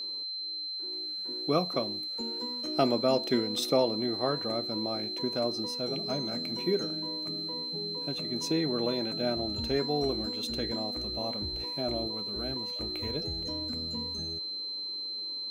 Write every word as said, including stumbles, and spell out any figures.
Welcome. I'm about to install a new hard drive in my two thousand seven iMac computer. As you can see, we're laying it down on the table and we're just taking off the bottom panel where the RAM is located.